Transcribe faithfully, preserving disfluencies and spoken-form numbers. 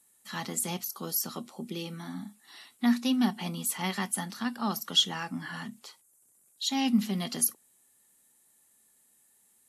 gerade selbst größere Probleme, nachdem er Pennys Heiratsantrag ausgeschlagen hat. Sheldon findet es